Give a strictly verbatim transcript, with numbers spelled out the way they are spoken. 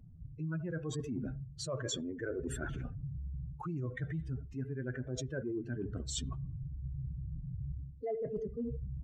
In maniera positiva, so che sono in grado di farlo. Qui ho capito di avere la capacità di aiutare il prossimo. L'hai capito qui?